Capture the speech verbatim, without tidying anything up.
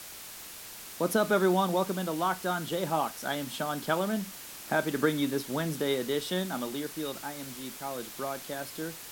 What's up, everyone? Welcome into Locked On Jayhawks. I am Sean Kellerman. Happy to bring you this Wednesday edition. I'm a Learfield I M G College broadcaster